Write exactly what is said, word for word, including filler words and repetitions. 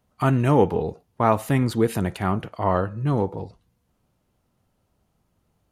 unknowable, while things with an account are knowable.